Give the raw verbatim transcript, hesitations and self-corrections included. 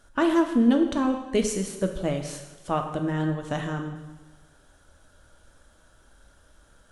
I have no doubt this is the place, thought the man with the ham.